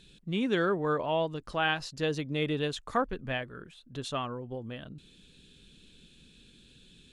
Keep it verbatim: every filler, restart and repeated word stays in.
Neither were all the class designated as carpetbaggers dishonorable men.